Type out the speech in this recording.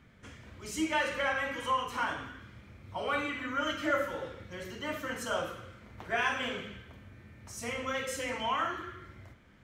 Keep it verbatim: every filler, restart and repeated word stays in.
We see guys grab ankles all the time. I want you to be really careful. There's the difference of grabbing same leg, same arm,